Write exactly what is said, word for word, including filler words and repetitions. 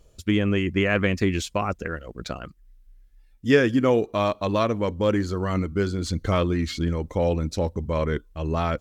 be in the, the advantageous spot there in overtime. Yeah, you know, uh, a lot of our buddies around the business and colleagues, you know, call and talk about it a lot.